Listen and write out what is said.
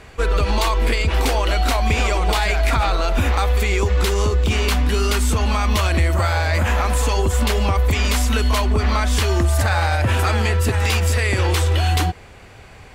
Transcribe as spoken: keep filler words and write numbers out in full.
With the mark pink corner, call me a white collar. I feel good, get good, so my money right. I'm so smooth, my feet slip out with my shoes tied. I'm into details.